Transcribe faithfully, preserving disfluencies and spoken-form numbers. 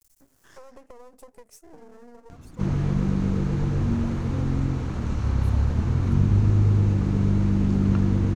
Orada falan çok yakıştı.